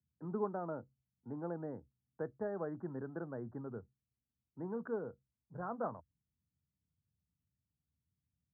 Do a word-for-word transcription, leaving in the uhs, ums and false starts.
എന്തുകൊണ്ടാണ് നിങ്ങൾ എന്നെ തെറ്റായ വഴിക്ക് നിരന്തരം നയിക്കുന്നത്? നിങ്ങൾക്ക് ഭ്രാന്താണോ?